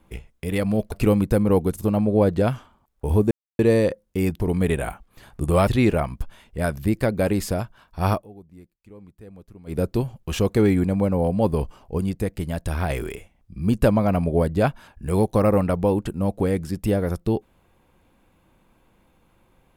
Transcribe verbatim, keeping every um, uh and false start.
ĩrĩa mũkwa kilomita mĩrongo ĩtatũ na mũgwanja ũhũthĩre ĩtũrũmĩrĩra thutha wa tree ramp ya Thika Garissa. Haha ũgũthiĩ kilomita ĩmwe turuma ithatũ ũcoke wĩyune mwena wa ũmotho ũnyite Kenyatta Highway. Mita magana mũgwanja nĩ gũkora roundabout no kwa exit ya gatatũ